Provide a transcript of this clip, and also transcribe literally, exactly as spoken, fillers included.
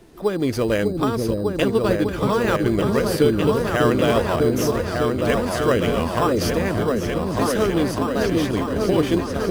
Square-metre-land parcel elevated high up in the West Circle of Carindale Heights, demonstrating a high standard. This home is lavishly proportioned